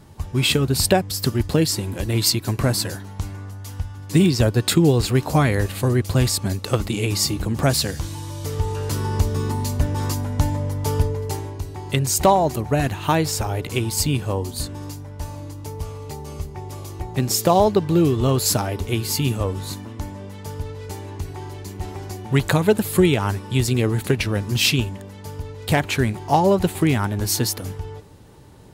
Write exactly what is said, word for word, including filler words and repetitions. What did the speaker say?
we show the steps to replacing an A C compressor. These are the tools required for replacement of the A C compressor. Install the red high side A C hose. Install the blue low side A C hose. Recover the Freon using a refrigerant machine, capturing all of the Freon in the system.